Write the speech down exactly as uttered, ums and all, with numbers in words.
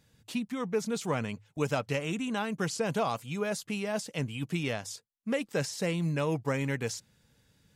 Keep your business running with up to eighty-nine percent off U S P S and U P S. Make the same no-brainer decision.